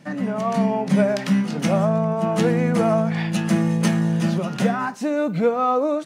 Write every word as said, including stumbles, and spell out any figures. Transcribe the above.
And nowhere to hurry road, so I've got to go.